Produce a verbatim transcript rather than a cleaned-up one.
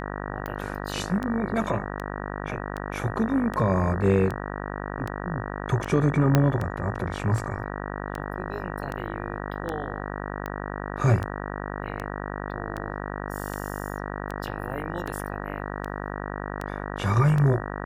ちなみになんか、はい、食文化で特徴的なものとかってあったりしますか？食文化で言うと、はい。えーっと、じゃがいもですかね。じゃがいも。